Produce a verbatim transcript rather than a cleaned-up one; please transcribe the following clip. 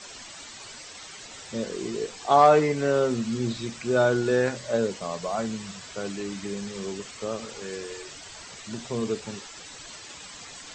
E, aynı müziklerle, evet abi, aynı müziklerle ilgileniyor olup da e, bu konuda konuş